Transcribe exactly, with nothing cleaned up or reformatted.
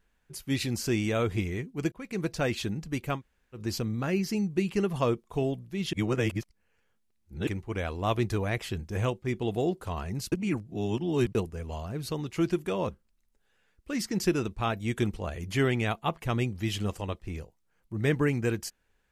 It's Vision C E O here with a quick invitation to become part of this amazing beacon of hope called Vision with Eagers. We can put our love into action to help people of all kinds to be able to build their lives on the truth of God. Please consider the part you can play during our upcoming Vision-a-thon appeal, remembering that it's